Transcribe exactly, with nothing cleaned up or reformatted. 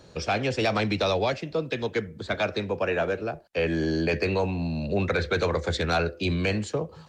Los años, ella me ha invitado a Washington, tengo que sacar tiempo para ir a verla. El, le tengo un respeto profesional inmenso